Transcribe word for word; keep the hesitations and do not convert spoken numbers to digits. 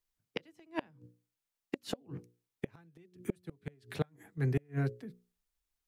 Ja, det tænker jeg. Et sol. Det har en lidt østeuropæisk klang, men det er... Det